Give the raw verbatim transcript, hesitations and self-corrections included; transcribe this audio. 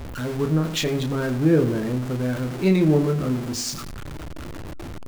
I would not change my real name for that of any woman under the sun.